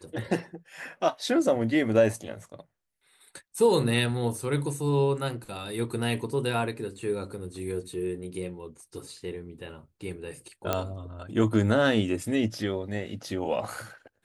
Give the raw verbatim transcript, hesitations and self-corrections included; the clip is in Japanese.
あ、しゅんさんもゲーム大好きなんですか？そうね、もうそれこそなんか良くないことではあるけど、中学の授業中にゲームをずっとしてるみたいなゲーム大好きっ子だ。ああー、よくないですね、一応ね、一応は。